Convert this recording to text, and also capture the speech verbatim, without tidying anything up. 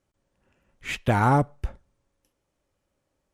Stab,